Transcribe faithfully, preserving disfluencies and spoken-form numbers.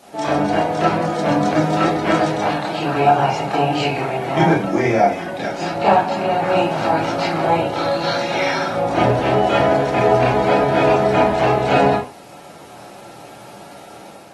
Do you realize the danger you're in now? You've been way out of your depth. You've got to get away before it's too late. Yeah.